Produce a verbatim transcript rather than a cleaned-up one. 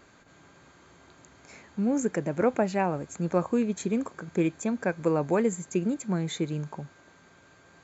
музыка добро пожаловать неплохую вечеринку как перед тем как балаболе застегните мою ширинку